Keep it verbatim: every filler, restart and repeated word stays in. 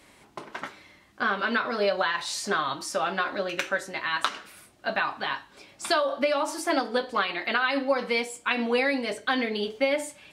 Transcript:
Um, I'm not really a lash snob, so I'm not really the person to ask about that. So they also sent a lip liner, and I wore this, I'm wearing this underneath this,